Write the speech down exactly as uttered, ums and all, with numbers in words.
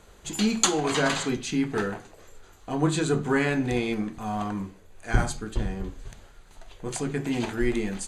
To Equal was actually cheaper, um, which is a brand name um, aspartame. Let's look at the ingredients.